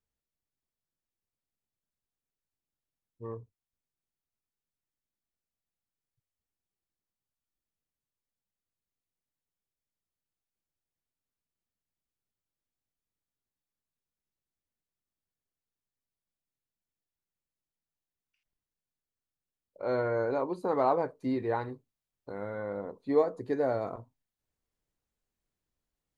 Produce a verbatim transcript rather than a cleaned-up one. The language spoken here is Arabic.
مم. أه لا، بص انا بلعبها كتير يعني. أه في وقت كده